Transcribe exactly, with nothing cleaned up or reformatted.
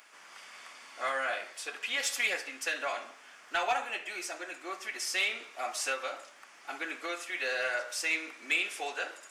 Alright, so the P S three has been turned on. Now what I'm going to do is I'm going to go through the same um, server. I'm going to go through the same main folder.